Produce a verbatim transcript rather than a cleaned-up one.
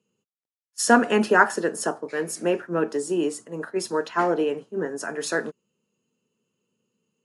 Some antioxidant supplements may promote disease and increase mortality in humans under certain